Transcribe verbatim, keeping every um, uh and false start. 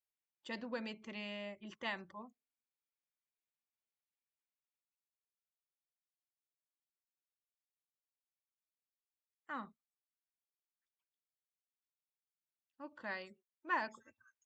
Cioè tu puoi mettere il tempo? Ah, ok. Beh, ecco.